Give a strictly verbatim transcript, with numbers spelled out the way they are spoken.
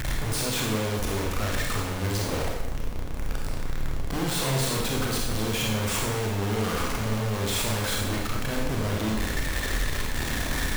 such a way of being practically invisible. Bruce also took his position in forward rear, knowing his flanks would be protected by deep